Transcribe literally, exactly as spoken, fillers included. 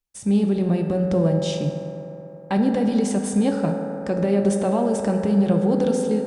Смеивали мои бентоланчи. Они давились от смеха, когда я доставала из контейнера водоросли,